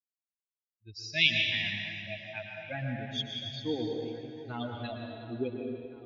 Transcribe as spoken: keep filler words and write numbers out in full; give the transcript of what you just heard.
The same hand that hath brandished the sword now held the whip.